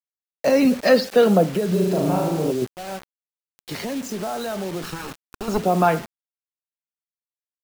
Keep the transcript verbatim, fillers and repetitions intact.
אין אסתר מגדת תמר מרדכי, כי כן ציווה עליה מרדכי. זה פעמיים.